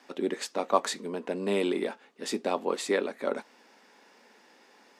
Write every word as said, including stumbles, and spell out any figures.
tuhatyhdeksänsataakaksikymmentäneljä ja sitä voi siellä käydä